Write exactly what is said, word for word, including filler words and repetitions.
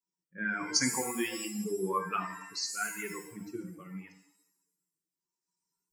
Eh, och sen kom vi in då bland annat på Sverige, då Konjunkturbarometern.